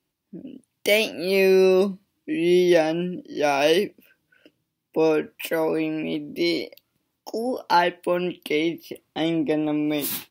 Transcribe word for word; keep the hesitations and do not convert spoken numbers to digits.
Thank you, Rian Yai, for showing me the cool iPhone case I'm gonna make.